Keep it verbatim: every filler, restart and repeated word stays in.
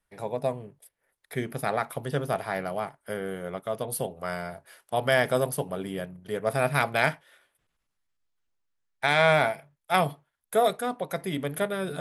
เขาก็ต้องคือภาษาหลักเขาไม่ใช่ภาษาไทยแล้วอะเออแล้วก็ต้องส่งมาพ่อแม่ก็ต้องส่งมาเรียนเรียนวัฒนธรรมนะอ่าอ้าวก็ก็ปกติมันก็น่า